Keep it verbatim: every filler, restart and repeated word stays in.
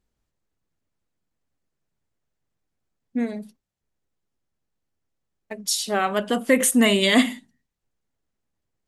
हम्म। अच्छा, मतलब फिक्स नहीं है।